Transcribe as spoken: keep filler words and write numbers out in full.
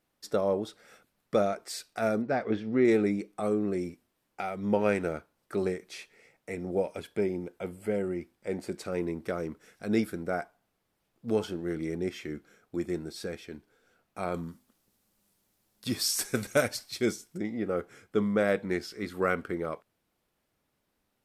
styles, but um, that was really only a minor glitch in what has been a very entertaining game, and even that wasn't really an issue within the session. Um, just that's just, you know, the madness is ramping up.